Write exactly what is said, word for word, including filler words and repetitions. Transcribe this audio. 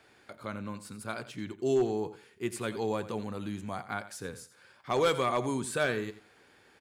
kind of nonsense attitude, or it's like, oh, I don't want to lose my access. However, I will say